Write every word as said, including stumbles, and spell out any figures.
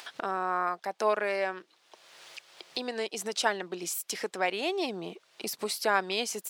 которые именно изначально были стихотворениями, и спустя месяц,